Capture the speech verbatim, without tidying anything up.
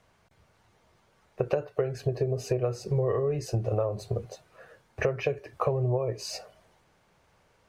But that brings me to Mozilla's more recent announcement, Project Common Voice.